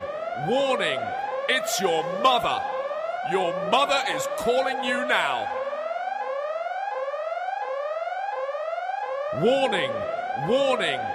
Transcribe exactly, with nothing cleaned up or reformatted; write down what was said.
Warning, it's your mother. Your mother is calling you now. Warning, warning.